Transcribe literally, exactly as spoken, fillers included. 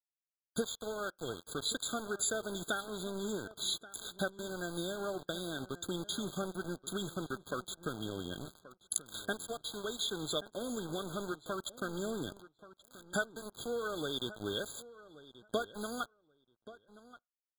historically, for six hundred seventy thousand years, have been in a narrow band between two hundred and three hundred parts per million, and fluctuations of only one hundred parts per million have been correlated with, but not